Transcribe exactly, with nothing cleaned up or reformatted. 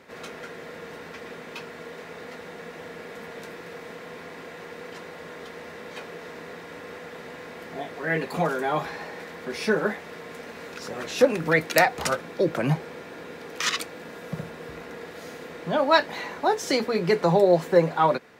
Alright, we're in the corner now, for sure. So I shouldn't break that part open. You know what? Let's see if we can get the whole thing out.